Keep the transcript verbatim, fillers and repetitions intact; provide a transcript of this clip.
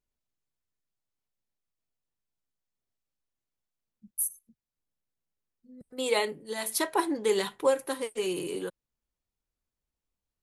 Mira, las chapas de las puertas de los